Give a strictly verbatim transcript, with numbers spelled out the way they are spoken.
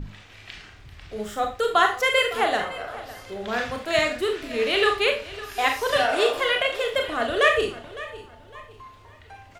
ওসব তো বাচ্চাদের খেলা। তোমার মতো একজন ধেড়ে লোকের এখনো এই খেলাটা খেলতে ভালো লাগে?